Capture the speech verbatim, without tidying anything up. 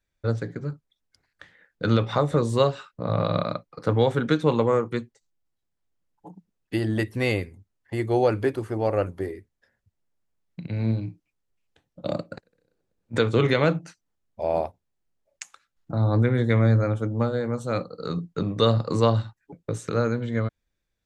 ثلاثة كده. اللي بحرف الظهر آه... طب هو في البيت ولا بره البيت؟ في الاتنين، في جوه البيت وفي بره البيت. مم. آه... انت بتقول جماد؟ اه. اه دي مش جماد، انا في دماغي مثلا الظهر ظهر، بس لا دي مش جماد.